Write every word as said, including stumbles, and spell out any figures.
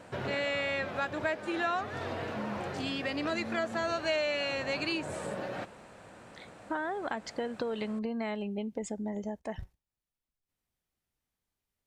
Eh, Batuca estilo y venimos disfrazados de, de gris. हाँ आजकल तो लिंक्डइन है, लिंक्डइन पे सब मिल जाता है।